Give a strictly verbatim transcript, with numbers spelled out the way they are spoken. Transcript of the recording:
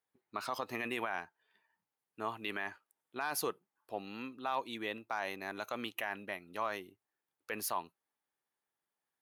มาเข้าคอนเทนต์กันดีกว่าเนาะดีไหมล่าสุดผมเล่าอีเวนต์ไปนะแล้วก็มีการแบ่งย่อยเป็นสอง